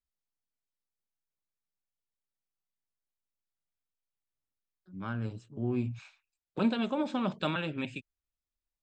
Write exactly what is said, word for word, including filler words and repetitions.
Tamales, uy. Cuéntame, ¿cómo son los tamales mexicanos?